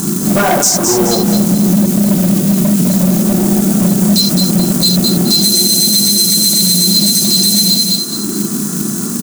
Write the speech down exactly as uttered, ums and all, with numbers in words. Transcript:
That's cool.